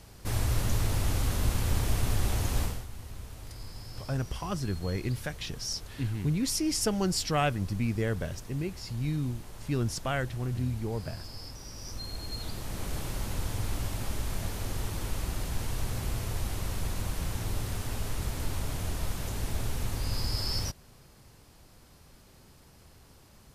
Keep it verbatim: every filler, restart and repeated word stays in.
in a positive way, infectious. Mm-hmm. When you see someone striving to be their best, it makes you feel inspired to want to do your best.